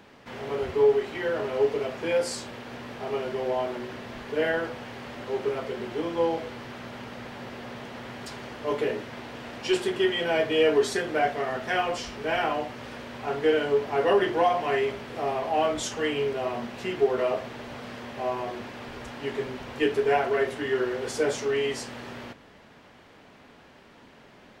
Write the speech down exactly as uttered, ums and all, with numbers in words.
I'm going to go over here, I'm going to open up this, I'm going to go on there, open up into Google. Okay, just to give you an idea, we're sitting back on our couch. Now, I'm going to, I've already brought my uh, on-screen um, keyboard up. Um, you can get to that right through your accessories.